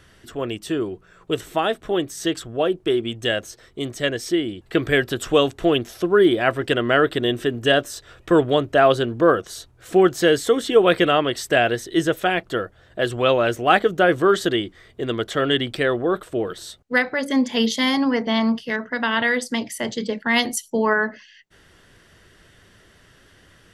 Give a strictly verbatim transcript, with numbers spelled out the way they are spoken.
twenty-two, with five point six white baby deaths in Tennessee, compared to twelve point three African-American infant deaths per one thousand births. Ford says socioeconomic status is a factor, as well as lack of diversity in the maternity care workforce. Representation within care providers makes such a difference for